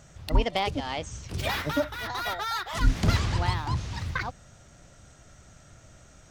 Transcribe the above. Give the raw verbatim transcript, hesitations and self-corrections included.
Are we the bad guys? Wow.